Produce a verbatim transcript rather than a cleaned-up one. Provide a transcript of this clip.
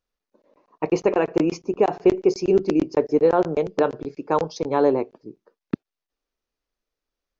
Aquesta característica ha fet que siguin utilitzats generalment per amplificar un senyal elèctric.